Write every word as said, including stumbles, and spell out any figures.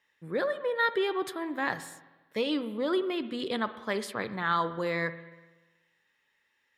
really may not be able to invest. They really may be in a place right now where